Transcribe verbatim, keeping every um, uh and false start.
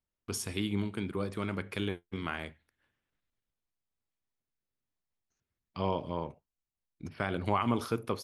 بس هيجي ممكن دلوقتي وانا بتكلم معاك. اه اه. فعلا هو عمل خطة